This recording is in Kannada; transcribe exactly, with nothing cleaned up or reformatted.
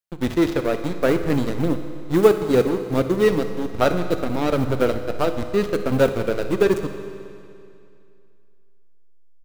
ವಿಶೇಷವಾಗಿ ಪೈಠಣಿಯನ್ನು ಯುವತಿಯರು ಮದುವೆ ಮತ್ತು ಧಾರ್ಮಿಕ ಸಮಾರಂಭಗಳಂತಹ ವಿಶೇಷ ಸಂದರ್ಭಗಳಲ್ಲಿ ಧರಿಸುತ್ತಾರೆ.